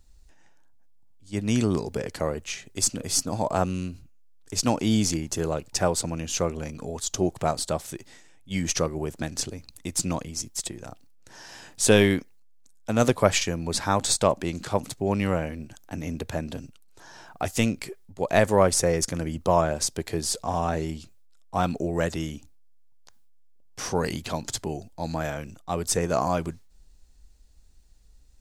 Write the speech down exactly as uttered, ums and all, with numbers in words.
you need a little bit of courage. It's not, it's not, um, it's not easy to like tell someone you're struggling or to talk about stuff that you struggle with mentally. It's not easy to do that. So another question was how to start being comfortable on your own and independent. I think whatever I say is going to be biased because I, I'm already pretty comfortable on my own. I would say that I would